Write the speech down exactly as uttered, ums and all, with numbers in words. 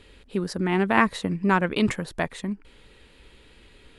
He was a man of action, not of introspection.